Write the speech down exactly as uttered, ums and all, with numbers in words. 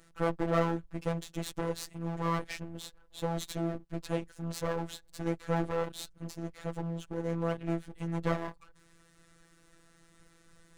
crowd below began to disperse in all directions, so as to betake themselves to their coverts and to the caverns where they might live in the dark.